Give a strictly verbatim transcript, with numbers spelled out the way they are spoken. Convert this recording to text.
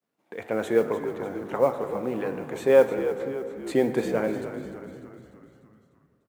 está en la ciudad por cuestiones de trabajo, familia, lo que sea, pero siente sal.